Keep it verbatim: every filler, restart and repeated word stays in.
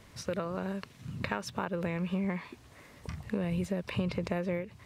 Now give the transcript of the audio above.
This little uh, cow spotted lamb here. Ooh, he's a painted desert.